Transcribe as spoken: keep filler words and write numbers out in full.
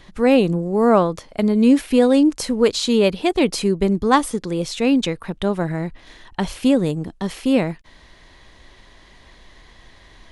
brain whirled, and a new feeling to which she had hitherto been blessedly a stranger crept over her, a feeling of fear.